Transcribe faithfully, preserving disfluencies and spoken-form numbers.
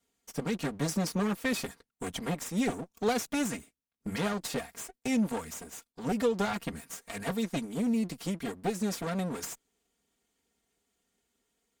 to make your business more efficient, which makes you less busy. Mail checks, invoices, legal documents, and everything you need to keep your business running with